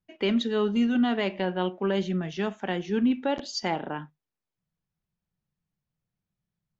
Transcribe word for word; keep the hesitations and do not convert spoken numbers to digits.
temps gaudí d'una beca del Col·legi Major Fra Juníper Serra.